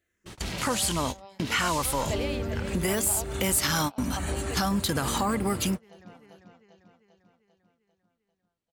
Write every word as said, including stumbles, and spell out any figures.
Personal and powerful. This is home. Home to the hardworking